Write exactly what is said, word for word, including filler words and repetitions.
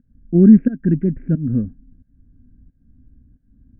Orissa cricket Sangh